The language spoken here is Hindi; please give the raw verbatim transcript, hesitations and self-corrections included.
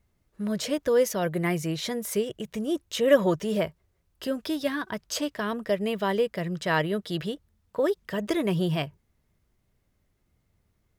मुझे तो इस ऑर्गेनाइज़ेशन से इतनी चिढ़ होती है क्योंकि यहाँ अच्छे काम करने वाले कर्मचारियों की भी कोई कद्र नहीं है।